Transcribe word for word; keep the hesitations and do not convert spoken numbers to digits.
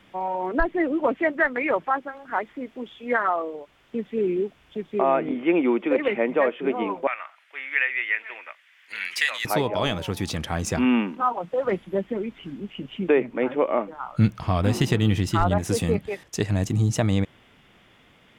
哦，那是如果现在没有发生，还是不需要，就是就是啊、呃，已经有这个前兆，是个隐患了，会越来越严重的。嗯，建议做保养的时候去检查一下。嗯，那我 service 的时候一起一起去。对，没错啊。嗯，好的，谢谢林女士，谢谢您的咨询。接下来接听下面一位。